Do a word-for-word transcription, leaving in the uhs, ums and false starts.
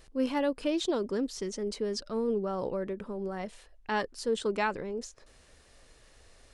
We had occasional glimpses into his own well-ordered home life at social gatherings.